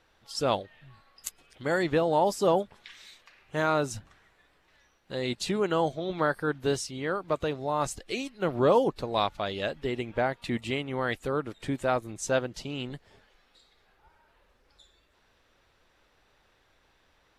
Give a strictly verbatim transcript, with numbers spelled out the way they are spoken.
So Maryville also has a two and oh home record this year, but they've lost eight in a row to Lafayette, dating back to January third of two thousand seventeen.